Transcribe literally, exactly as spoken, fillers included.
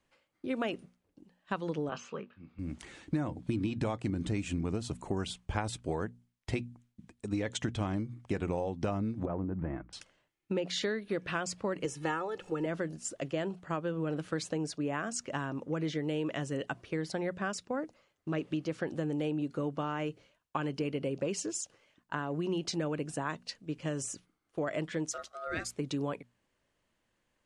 you might have a little less sleep. Mm-hmm. Now, we need documentation with us, of course, passport. Take the extra time, get it all done well in advance. Make sure your passport is valid whenever it's, again, probably one of the first things we ask. Um, what is your name as it appears on your passport? Might be different than the name you go by on a day-to-day basis. Uh, we need to know it exact because for entrance, they do want your